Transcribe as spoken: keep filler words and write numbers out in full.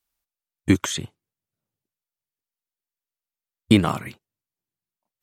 Yksi. Inari.